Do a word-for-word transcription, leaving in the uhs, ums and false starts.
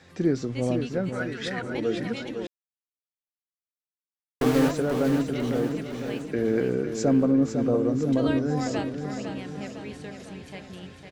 Bitiriyorsun falan filan. Böyle bir şey olabilir. Mesela ben ne durumdaydım? Ee, sen bana nasıl davrandın? Bana ne hissettin?